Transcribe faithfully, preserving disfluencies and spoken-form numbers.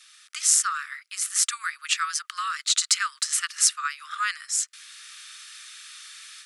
This, sire, is the story which I was obliged to tell to satisfy your highness.